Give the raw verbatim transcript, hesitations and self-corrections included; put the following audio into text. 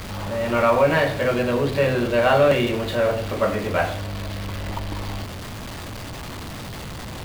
Enhorabuena, espero que te guste el regalo y muchas gracias por participar.